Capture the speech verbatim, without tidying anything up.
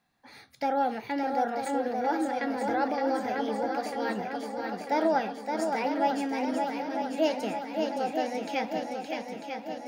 Второе. Мухаммад Расулуллах, Мухаммад раб Аллаха и его посланник. Второе. Встань во имя молитвы. Третье. Закят.